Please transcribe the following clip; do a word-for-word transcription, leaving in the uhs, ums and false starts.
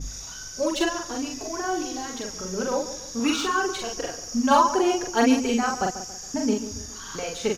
ઊંચા અને કુણા લીલા જંગલોનો વિશાળ છત્ર નોકરેક અને તેના પત્નીને લે છે.